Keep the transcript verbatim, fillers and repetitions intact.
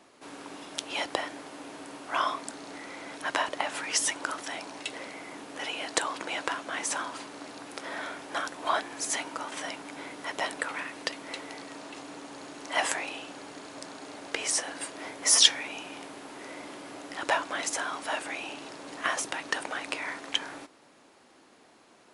He had been wrong about every single thing that he had told me about myself. Not one single thing had been correct. Every piece of history about myself, every aspect of my character